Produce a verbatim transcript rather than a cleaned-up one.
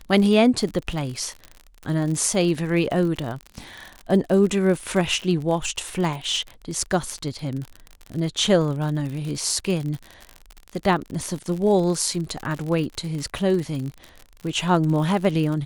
When he entered the place, an unsavoury odour, an odour of freshly washed flesh, disgusted him, and a chill ran over his skin. The dampness of the walls seemed to add weight to his clothing, which hung more heavily on